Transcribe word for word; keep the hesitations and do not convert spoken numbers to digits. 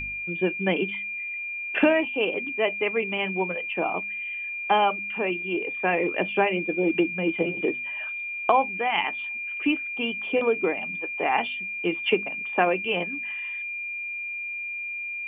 of meat per head, that's every man, woman and child, um, per year. So Australians are very big meat eaters. Of that, fifty kilograms of that is chicken. So again,